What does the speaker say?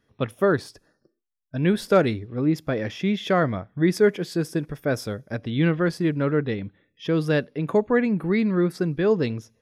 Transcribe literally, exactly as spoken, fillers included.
But first, a new study released by Ashish Sharma, Research Assistant Professor at the University of Notre Dame, shows that incorporating green roofs in buildings